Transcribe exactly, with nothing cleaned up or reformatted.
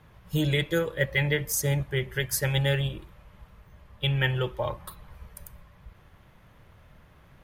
He later attended Saint Patrick's Seminary in Menlo Park.